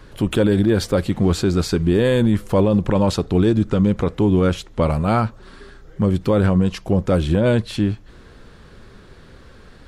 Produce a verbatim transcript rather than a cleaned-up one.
Que alegria estar aqui com vocês da C B N, falando para a nossa Toledo e também para todo o oeste do Paraná. Uma vitória realmente contagiante.